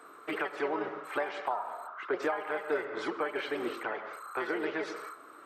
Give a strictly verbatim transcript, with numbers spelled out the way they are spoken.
Indikation Flashpower. Spezialkräfte Supergeschwindigkeit. Persönliches